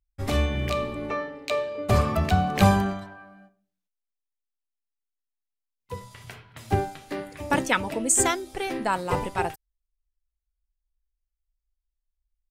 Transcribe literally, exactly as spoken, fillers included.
Partiamo come sempre dalla preparazione.